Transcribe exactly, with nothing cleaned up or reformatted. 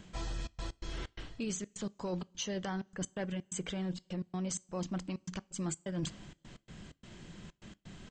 Iz Visokog će danas ka Srebrenici krenuti kamioni sa posmrtnim ostacima sedamsto